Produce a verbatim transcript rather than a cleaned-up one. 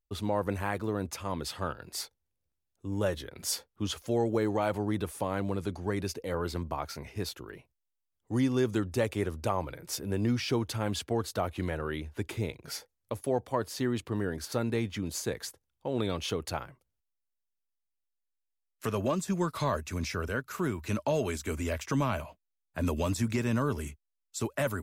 Marvin Hagler and Thomas Hearns. Legends, whose four-way rivalry defined one of the greatest eras in boxing history. Relive their decade of dominance in the new Showtime sports documentary, The Kings, a four-part series premiering Sunday, June sixth, only on Showtime. For the ones who work hard to ensure their crew can always go the extra mile, and the ones who get in early so everyone